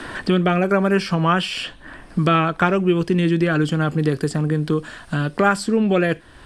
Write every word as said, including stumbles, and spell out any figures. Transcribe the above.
যেমন বাংলা গ্রামারের সমাস বা কারক বিভক্তি নিয়ে যদি আলোচনা আপনি দেখতে চান, কিন্তু ক্লাসরুম বলে